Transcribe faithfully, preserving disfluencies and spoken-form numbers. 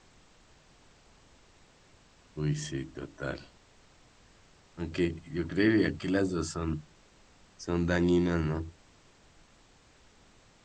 Uy, sí, total. Aunque yo creería que las dos son, son dañinas, ¿no?